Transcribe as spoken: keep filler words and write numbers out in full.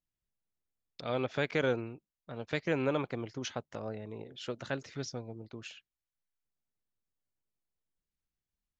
اه انا فاكر ان انا فاكر ان انا ما كملتوش حتى، اه يعني شو دخلت فيه بس ما كملتوش.